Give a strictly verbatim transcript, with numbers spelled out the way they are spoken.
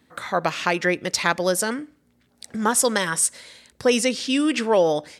carbohydrate metabolism. Muscle mass plays a huge role